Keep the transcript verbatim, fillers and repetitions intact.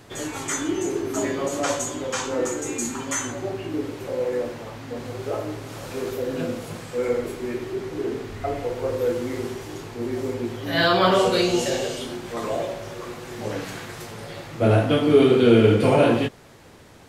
Voilà, donc euh, euh, tu auras la